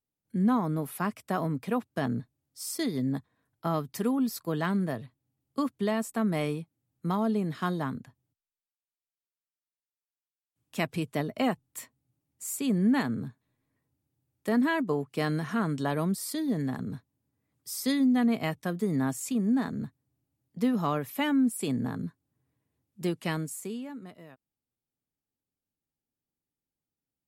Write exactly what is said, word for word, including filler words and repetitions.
Nanofakta om kroppen. Syn av Truls Gålander. Uppläst av mig, Malin Halland. Kapitel ett. Sinnen. Den här boken handlar om synen. Synen är ett av dina sinnen. Du har fem sinnen. Du kan se med ögonen.